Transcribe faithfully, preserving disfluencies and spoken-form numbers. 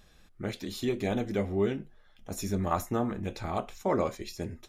möchte ich hier gerne wiederholen, dass diese Maßnahmen in der Tat vorläufig sind.